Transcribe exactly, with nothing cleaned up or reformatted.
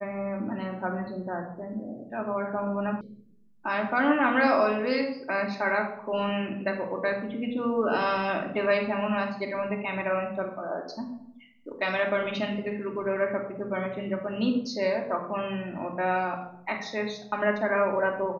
মানে ভাবনা চিন্তা আছে যে এটা হওয়ার সম্ভাবনা। আর কারণ আমরা অলওয়েজ সারাক্ষণ দেখো, ওটা কিছু কিছু ডিভাইস এমন আছে যেটার মধ্যে ক্যামেরাও ইনস্টল করা আছে। তো ক্যামেরা পারমিশন থেকে শুরু করে ওরা সবকিছু পারমিশন যখন নিচ্ছে, তখন ওটা অ্যাক্সেস আমরা ছাড়া ওরা তো